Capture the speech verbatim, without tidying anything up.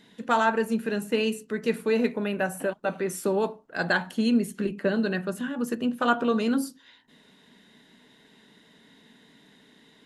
de palavras em francês, porque foi a recomendação da pessoa a daqui me explicando, né? Falou assim, ah, você tem que falar pelo menos